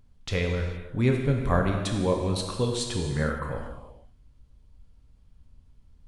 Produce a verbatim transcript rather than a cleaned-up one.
Taylor, we have been party to what was close to a miracle.